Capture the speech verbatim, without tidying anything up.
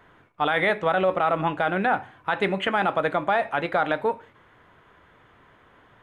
అలాగే త్వరలో ప్రారంభం కానున్న అతి ముఖ్యమైన పథకంపై అధికారులకు